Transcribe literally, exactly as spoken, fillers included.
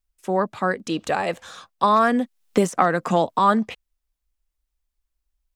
four-part deep dive on this article on